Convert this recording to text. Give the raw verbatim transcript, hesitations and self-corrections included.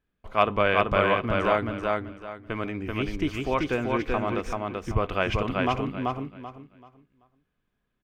Gerade bei, gerade bei, bei, bei Rockman sagen, sagen, wenn man ihn richtig, richtig vorstellen will, kann man das, kann man das über drei Stunden, drei Stunden machen. machen.